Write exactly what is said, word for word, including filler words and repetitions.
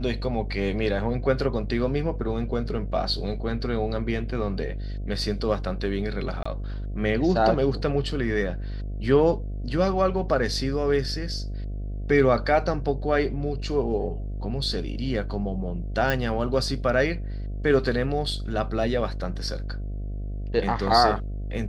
es como que, mira, es un encuentro contigo mismo, pero un encuentro en paz, un encuentro en un ambiente donde me siento bastante bien y relajado. Me gusta, me gusta Exacto. mucho la idea. Yo, yo hago algo parecido a veces, pero acá tampoco hay mucho, ¿cómo se diría? Como montaña o algo así para ir, pero tenemos la playa bastante cerca. Eh, Entonces, Ajá.